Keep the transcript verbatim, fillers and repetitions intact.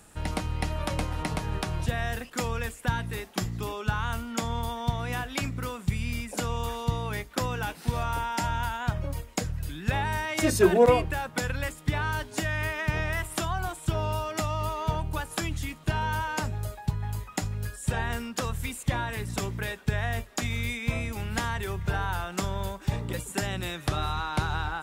Cerco l'estate tutto l'anno e all'improvviso eccola qua. Lei sì, è sicuro? partita per le spiagge, sono solo qua su in città. Sento fischiare sopra i tetti un aeroplano che se ne va.